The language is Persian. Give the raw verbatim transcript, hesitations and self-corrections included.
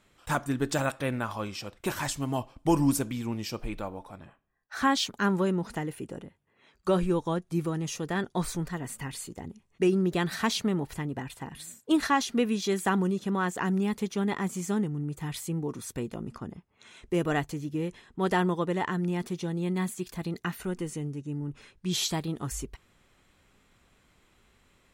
تبدیل به جرقه نهایی شد که خشم ما با روز بیرونیشو پیدا بکنه. خشم انواع مختلفی داره. گاهی اوقات دیوانه شدن آسونتر از ترسیدنه. به این میگن خشم مبتنی بر ترس. این خشم به ویژه زمانی که ما از امنیت جان عزیزانمون میترسیم بروز پیدا میکنه. به عبارت دیگه ما در مقابل امنیت جانی نزدیکترین افراد زندگیمون بیشترین آسیب